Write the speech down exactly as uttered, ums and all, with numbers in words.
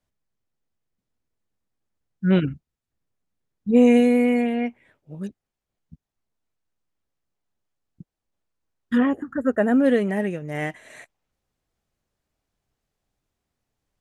うん。へえ、おいああ、そっかそっか、ナムルになるよね。